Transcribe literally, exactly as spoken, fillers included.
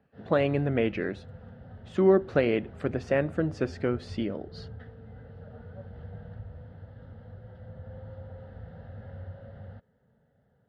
Playing in the majors, Sewer played for the San Francisco Seals.